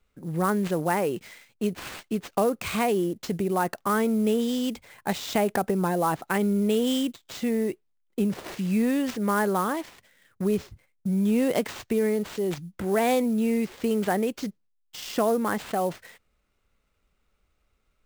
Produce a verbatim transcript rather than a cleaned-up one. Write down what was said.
runs away. It's it's okay to be like, I need a shake-up in my life. I need to infuse my life with new experiences, brand new things. I need to show myself